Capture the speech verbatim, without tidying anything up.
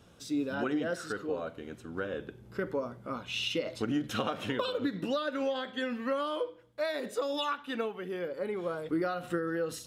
See that? What do you mean crip cool. walking? It's red. Crip walk. Oh shit. What are you talking about? I'm gonna be blood walking, bro. Hey, it's a locking over here. Anyway, we got it for a real